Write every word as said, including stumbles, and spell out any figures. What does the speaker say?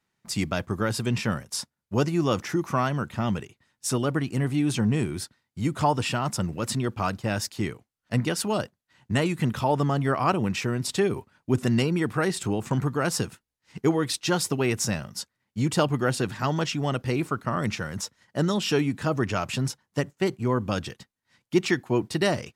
To you by Progressive Insurance. Whether you love true crime or comedy, celebrity interviews or news, you call the shots on what's in your podcast queue. And guess what? Now you can call them on your auto insurance too with the Name Your Price tool from Progressive. It works just the way it sounds. You tell Progressive how much you want to pay for car insurance, and they'll show you coverage options that fit your budget. Get your quote today